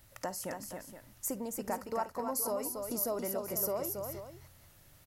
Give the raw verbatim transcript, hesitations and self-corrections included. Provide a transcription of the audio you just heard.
Significa actuar como soy y sobre lo que soy